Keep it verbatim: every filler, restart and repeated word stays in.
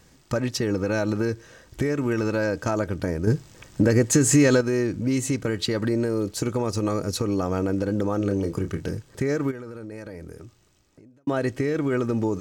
பரீட்சை எழுதுகிற அல்லது தேர்வு எழுதுகிற காலகட்டம் இது. இந்த ஹெச்எஸ்சி அல்லது பிசி பரீட்சை அப்படின்னு சுருக்கமாக சொன்ன சொல்லலாம் வேணாம், இந்த ரெண்டு மாநிலங்களையும் குறிப்பிட்டு தேர்வு எழுதுகிற நேரம் இது. இந்த மாதிரி தேர்வு எழுதும்போது